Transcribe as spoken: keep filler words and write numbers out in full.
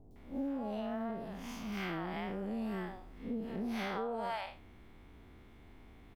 ด้วย